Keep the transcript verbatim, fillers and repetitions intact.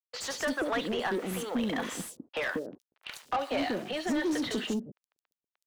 It just doesn't like the unseemliness here. Oh yeah, he's an institution.